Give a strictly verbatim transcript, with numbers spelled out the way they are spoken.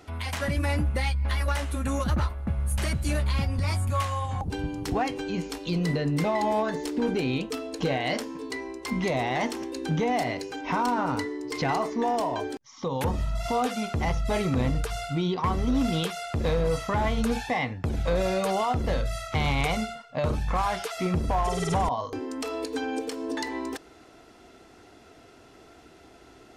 experiment that I want to do about. Stay tuned and let's go. What is in the nose today? Guess, guess, guess. Ha, Charles' law. So, for this experiment, we only need a frying pan, a water, and a crushed ping pong ball.